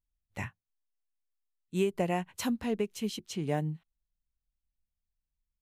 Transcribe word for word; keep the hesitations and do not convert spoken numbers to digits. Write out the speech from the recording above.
이에 따라 천팔백칠십칠 년